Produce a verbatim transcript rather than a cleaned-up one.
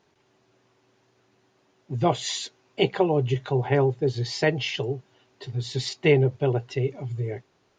Thus, ecological health is essential to the sustainability of the economy.